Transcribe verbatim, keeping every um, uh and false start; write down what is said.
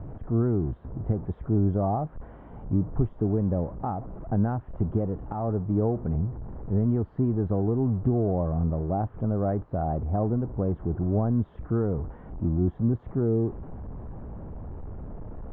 screws. You take the screws off, you push the window up enough to get it out of the opening, and then you'll see there's a little door on the left and the right side held into place with one screw. You loosen the screw,